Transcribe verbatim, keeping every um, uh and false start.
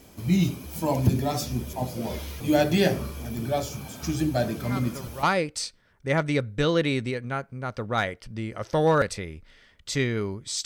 be from the grassroots upward. You are there at the grassroots, chosen by the community. They have the right, they have the ability, the not not the right, the authority to